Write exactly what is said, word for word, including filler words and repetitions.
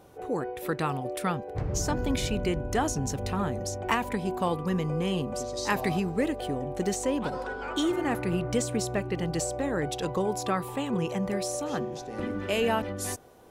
Port for Donald Trump, something she did dozens of times after he called women names, after he ridiculed the disabled, even after he disrespected and disparaged a Gold Star family and their son. Ayotte